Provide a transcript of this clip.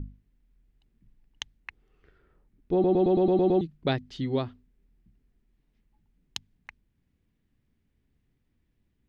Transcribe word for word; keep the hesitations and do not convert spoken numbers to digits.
Ikpatsiwa.